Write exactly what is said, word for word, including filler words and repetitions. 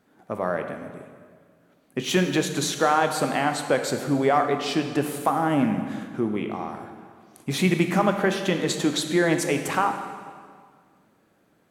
of our identity. It shouldn't just describe some aspects of who we are. It should define who we are. You see, to become a Christian is to experience a top